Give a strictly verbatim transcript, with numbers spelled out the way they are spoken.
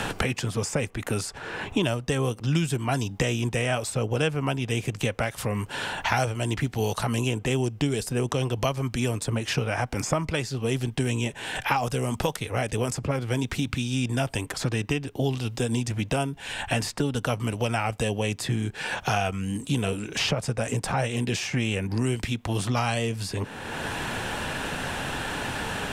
patrons were safe, because, you know, they were losing money day in, day out. So whatever money they could get back from however many people were coming in, they would do it. So they were going above and beyond to make sure that happened. Some places were even doing it out of their own pocket, right? They weren't supplied with any P P E, nothing. So they did all that needed to be done, and still the government went out of their way to, um, you know, shutter that entire industry and ruin people's lives. And